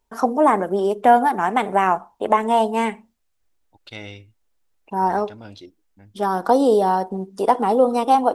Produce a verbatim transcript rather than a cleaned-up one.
không có làm được gì hết trơn á, nói mạnh vào để ba nghe nha. Ok. Rồi, Rồi, ô- cảm ơn chị. rồi có gì ờ, chị tắt máy luôn nha, các em gọi